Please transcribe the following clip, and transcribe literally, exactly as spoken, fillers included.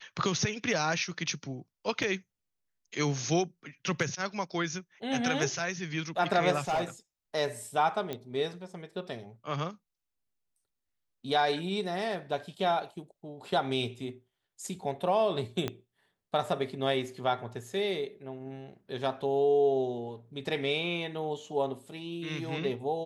Porque eu sempre acho que, tipo, ok, eu vou tropeçar em alguma coisa, uhum. atravessar esse vidro atravessar e cair lá fora. Esse... Exatamente, mesmo pensamento que eu tenho. Aham. Uhum. E aí, né, daqui que a, que, que a mente se controle para saber que não é isso que vai acontecer, não, eu já tô me tremendo, suando frio, uhum. nervoso.